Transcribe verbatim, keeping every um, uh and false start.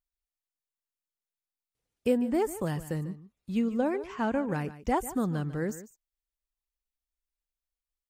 In this lesson, you learned how to write decimal numbers